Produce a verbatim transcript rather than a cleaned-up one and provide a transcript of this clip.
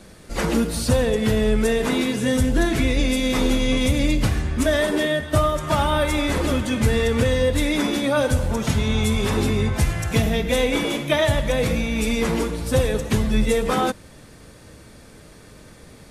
तुझसे ये मेरी जिंदगी मैंने तो पाई, तुझ में मेरी हर खुशी। कह गई कह गई मुझसे खुद ये बात।